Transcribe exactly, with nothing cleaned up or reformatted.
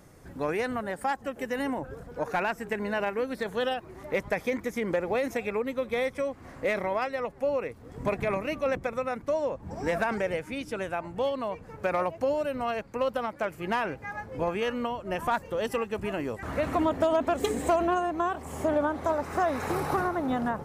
Gobierno nefasto el que tenemos, ojalá se terminara luego y se fuera esta gente sin vergüenza que lo único que ha hecho es robarle a los pobres, porque a los ricos les perdonan todo, les dan beneficios, les dan bonos, pero a los pobres nos explotan hasta el final. Gobierno nefasto, eso es lo que opino yo. Es como toda persona, además, se levanta a las seis, cinco de la mañana.